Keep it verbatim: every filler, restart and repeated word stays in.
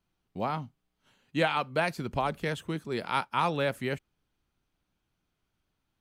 Wow. Yeah, back to the podcast quickly. I, I left yesterday.